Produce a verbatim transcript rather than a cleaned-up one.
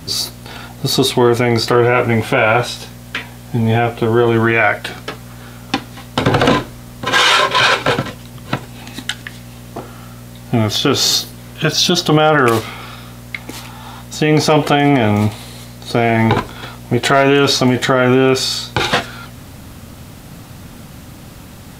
This, this is where things start happening fast and you have to really react. And it's just it's just a matter of seeing something and saying, let me try this, let me try this.